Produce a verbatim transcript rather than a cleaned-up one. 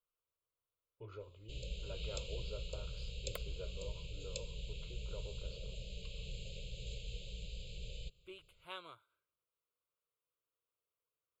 Aujourd'hui, la gare Rosa Parks et ses abords nord occupent leur emplacement. Big Hammer.